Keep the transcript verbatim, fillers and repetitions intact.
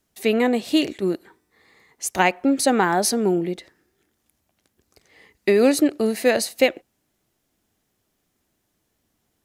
fingrene helt ud. Stræk dem så meget som muligt. Øvelsen udføres fem